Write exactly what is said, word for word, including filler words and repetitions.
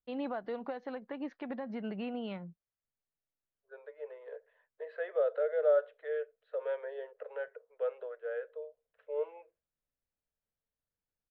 ही नहीं पाते, उनको ऐसा लगता है कि इसके बिना जिंदगी नहीं है। जिंदगी नहीं है। नहीं, सही बात है। अगर आज के समय में ये इंटरनेट बंद हो जाए तो फोन